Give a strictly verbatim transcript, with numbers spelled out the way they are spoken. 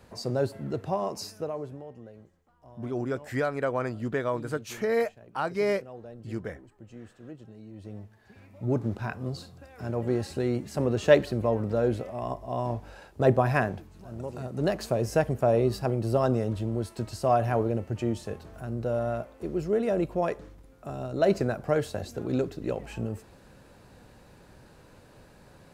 우리가 귀향이라고 하는 유배 가운데서 최악의 유배. Wooden patterns, and obviously some of the shapes involved with those are, are made by hand. Uh, the next phase, the second phase, having designed the engine, was to decide how we're going to produce it, and uh, it was really only quite uh, late in that process that we looked at the option of